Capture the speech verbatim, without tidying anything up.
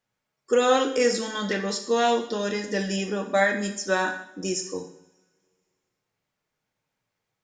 Kroll es uno de los coautores del libro Bar Mitzvah Disco.